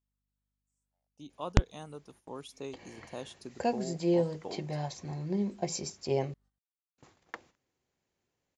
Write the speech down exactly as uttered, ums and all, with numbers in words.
The other end of the forestate is attached to the Как bowl of the сделать boat. тебя основным ассистентом?